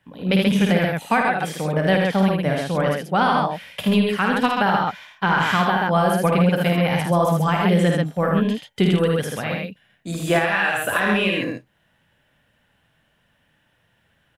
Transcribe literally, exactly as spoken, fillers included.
making sure that they're part of the story, that they're telling their story as well. Can you kind of talk about uh, how that was working with the family as well as why it is important to do it this way? Yes. I mean,